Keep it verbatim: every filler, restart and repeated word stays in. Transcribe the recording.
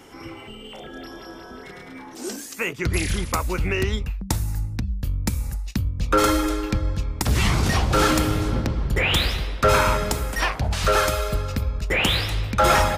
Think you can keep up with me?